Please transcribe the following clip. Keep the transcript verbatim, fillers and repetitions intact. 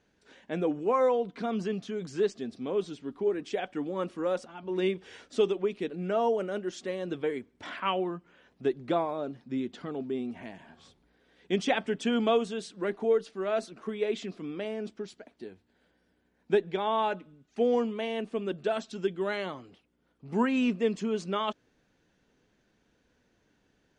And the world comes into existence. Moses recorded chapter one for us, I believe, so that we could know and understand the very power that God, the eternal being, has. In chapter two, Moses records for us creation from man's perspective. That God formed man from the dust of the ground, breathed into his nostrils